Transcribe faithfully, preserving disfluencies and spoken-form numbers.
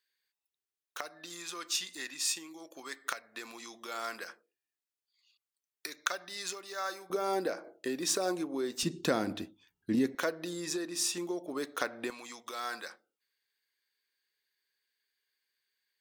Kaddiyizo ki erisinga okuba ekkadde mu Uganda? Ekkaddiyizo lya Uganda erisangibwa e Kittante ly'ekkaddiyizo erisinga okuba ekkadde mu Uganda.